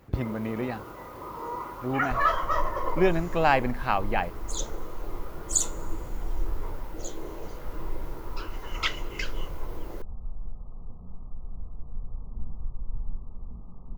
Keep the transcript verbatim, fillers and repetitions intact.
เห็นวันนี้หรือยังรู้ไหมเรื่องนั้นกลายเป็นข่าวใหญ่